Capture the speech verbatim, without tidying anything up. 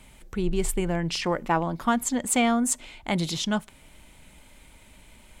Previously learned short vowel and consonant sounds and additional